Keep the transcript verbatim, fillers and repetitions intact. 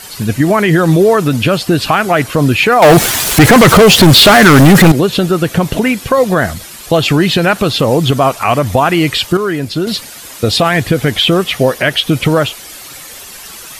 And if you want to hear more than just this highlight from the show, become a Coast Insider and you can listen to the complete program, plus recent episodes about out-of-body experiences, the scientific search for extraterrestrial